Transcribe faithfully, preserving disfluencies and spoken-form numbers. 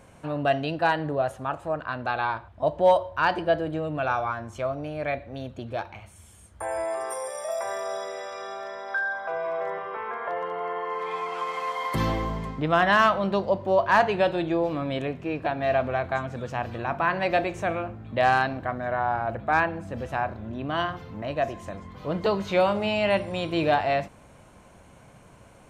Membandingkan dua smartphone antara Oppo A tiga puluh tujuh melawan Xiaomi Redmi tiga S. Dimana untuk Oppo A tiga puluh tujuh memiliki kamera belakang sebesar delapan megapiksel dan kamera depan sebesar lima megapiksel. Untuk Xiaomi Redmi tiga S